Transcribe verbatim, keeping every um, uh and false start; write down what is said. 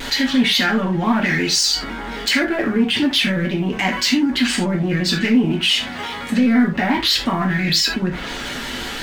relatively shallow waters, turbot reach maturity at two to four years of age. They are batch spawners with